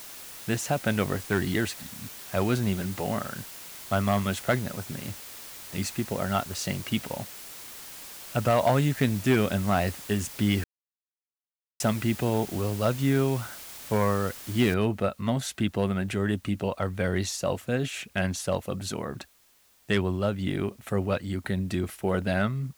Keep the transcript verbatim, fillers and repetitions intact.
This happened over thirty years ago. I wasn't even born. My mom was pregnant with me. These people are not the same people. About all you can do in life is be. Some people will love you for you, but most people, the majority of people, are very selfish and self-absorbed. They will love you for what you can do for them